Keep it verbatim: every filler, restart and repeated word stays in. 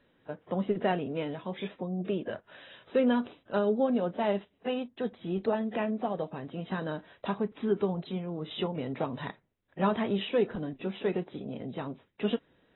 东西在里面，然后是封闭的。所以呢，呃，蜗牛在非就极端干燥的环境下呢，它会自动进入休眠状态，然后它一睡可能就睡个几年这样子，就是